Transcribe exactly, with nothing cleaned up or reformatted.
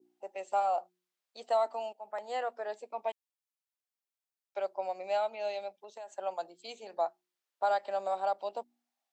pesada. Y estaba con un compañero, pero ese compañero, pero como a mí me daba miedo, yo me puse a hacerlo más difícil, va, para que no me bajara puntos.